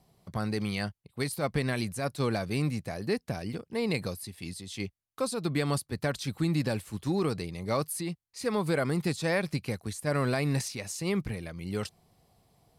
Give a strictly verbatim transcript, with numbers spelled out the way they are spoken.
La pandemia, e questo ha penalizzato la vendita al dettaglio nei negozi fisici. Cosa dobbiamo aspettarci quindi dal futuro dei negozi? Siamo veramente certi che acquistare online sia sempre la miglior